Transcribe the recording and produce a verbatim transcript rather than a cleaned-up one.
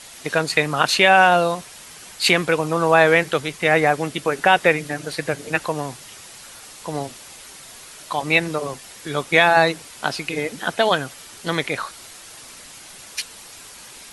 te canse demasiado. Siempre cuando uno va a eventos, viste, hay algún tipo de catering, entonces terminas como, como comiendo lo que hay. Así que hasta bueno, no me quejo.